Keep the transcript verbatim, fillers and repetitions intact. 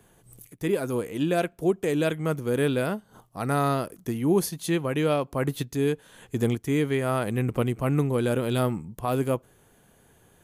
தெரியும் அது எல்லாருக்கும் போட்டு எல்லாருக்குமே அது வரல. ஆனால் இதை யோசித்து வடிவாக படிச்சுட்டு இது எங்களுக்கு தேவையா என்னென்னு பண்ணி பண்ணுங்க எல்லோரும் எல்லாம் பாதுகாப்பு